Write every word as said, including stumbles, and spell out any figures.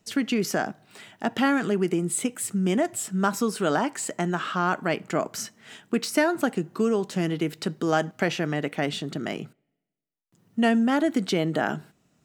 reducer. Apparently within six minutes, muscles relax and the heart rate drops, which sounds like a good alternative to blood pressure medication to me. No matter the gender,